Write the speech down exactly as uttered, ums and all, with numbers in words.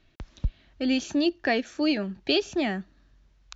лесник кайфую песня